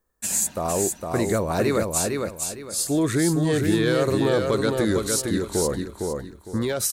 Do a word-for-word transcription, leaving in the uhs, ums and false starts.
Стал, стал приговаривать, приговаривать, служи мне верно, богатырский конь, не